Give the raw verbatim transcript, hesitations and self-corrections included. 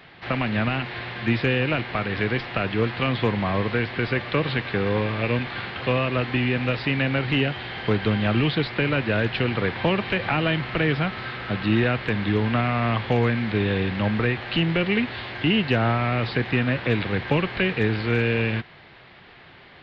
Esta mañana, dice él, al parecer estalló el transformador de este sector, se quedaron todas las viviendas sin energía. Pues doña Luz Estela ya ha hecho el reporte a la empresa. Allí atendió una joven de nombre Kimberly y ya se tiene el reporte. Es... Eh...